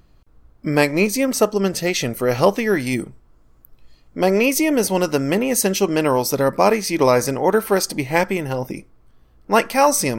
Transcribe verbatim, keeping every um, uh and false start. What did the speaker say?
Magnesium supplementation for a healthier you. Magnesium is one of the many essential minerals that our bodies utilize in order for us to be happy and healthy. Like calcium,